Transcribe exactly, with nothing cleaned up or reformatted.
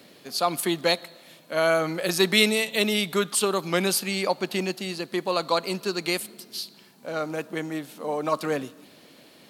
some feedback. Um, has there been any good sort of ministry opportunities that people have got into the gifts um, that when we've, or not really?